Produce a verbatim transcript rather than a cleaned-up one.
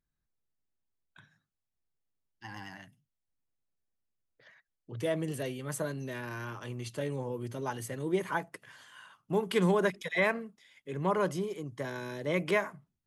آه وتعمل زي مثلا آه اينشتاين وهو بيطلع لسانه وبيضحك. ممكن هو ده الكلام. المرة دي انت راجع